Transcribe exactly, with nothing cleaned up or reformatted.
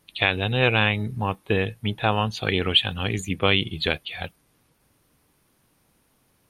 کردن رنگ ماده میتوان سایه روشنهای زیبایی ایجاد کرد.